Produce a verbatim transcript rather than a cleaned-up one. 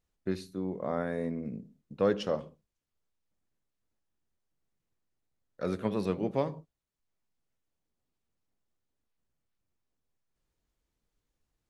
Bist du ein Deutscher? Also kommst du aus Europa?